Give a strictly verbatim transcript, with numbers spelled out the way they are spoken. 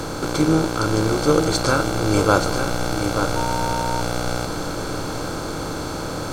El último a menudo está nevado. nevado.